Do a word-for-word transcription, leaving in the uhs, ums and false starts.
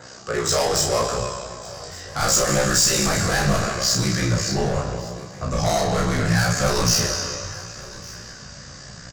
but it was always welcome. I also remember seeing my grandmother sweeping the floor of the hall where we would have fellowship.